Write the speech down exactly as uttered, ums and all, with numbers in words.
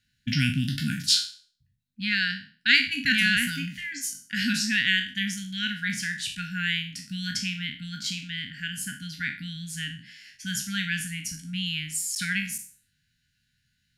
and drop all the plates. Yeah, I think that's yeah, awesome. I think there's, I was going to add, there's a lot of research behind goal attainment, goal achievement, how to set those right goals. And so this really resonates with me is starting